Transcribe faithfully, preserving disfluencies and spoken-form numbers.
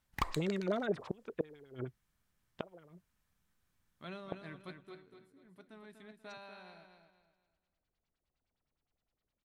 Bueno, en el puesto número diecinueve está